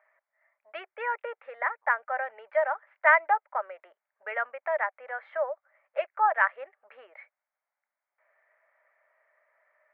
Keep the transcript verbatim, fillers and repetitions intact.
ଦ୍ୱିତୀୟଟି ଥିଲା ତାଙ୍କର ନିଜର ଷ୍ଟାଣ୍ଡଅପ୍ କମେଡି ବିଳମ୍ବିତ ରାତିର ଶୋ ଏକ ରାହିନ୍ ଭିର୍।